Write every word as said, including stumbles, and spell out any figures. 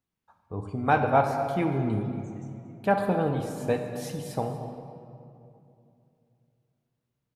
rue Madras Kiouni, quatre-vingt-dix-sept, six cents